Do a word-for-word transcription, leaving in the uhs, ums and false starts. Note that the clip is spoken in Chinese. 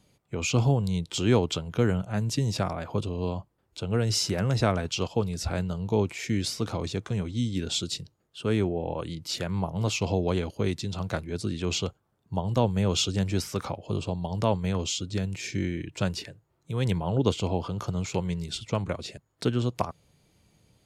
有时候你只有整个人安静下来，或者说整个人闲了下来之后，你才能够去思考一些更有意义的事情。所以我以前忙的时候，我也会经常感觉自己就是忙到没有时间去思考，或者说忙到没有时间去赚钱。因为你忙碌的时候很可能说明你是赚不了钱，这就是打